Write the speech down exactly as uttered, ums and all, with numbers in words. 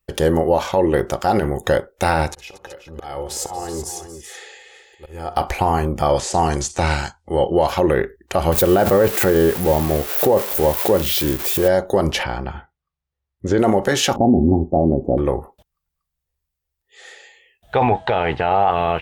cái mộtว่าเขาเลยแต่การเนี่ยมันเกิดตาจะชอบเกิด bioscience แล้ว applying bioscience ตาว่าว่าเขาเลยถ้าเขาจะ laboratory ว่ามันกวดว่ากวดจีเทียกวนชานะจริงๆมันเป็นชอบมันมันตายในกันโลก็มันเกิดจะ